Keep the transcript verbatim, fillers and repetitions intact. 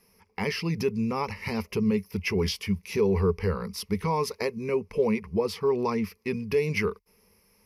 Ashley did not have to make the choice to kill her parents because at no point was her life in danger.